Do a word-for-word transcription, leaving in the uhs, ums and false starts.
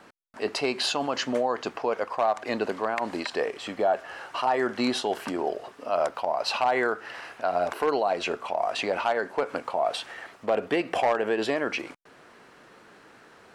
It takes so much more to put a crop into the ground these days. You've got higher diesel fuel uh, costs, higher uh, fertilizer costs, you got higher equipment costs. But a big part of it is energy.